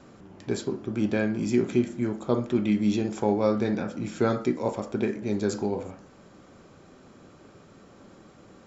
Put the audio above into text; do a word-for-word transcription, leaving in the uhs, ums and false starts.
there's work to be done. Is it okay if you come to division for a while, then if you want take off after that you can just go off ah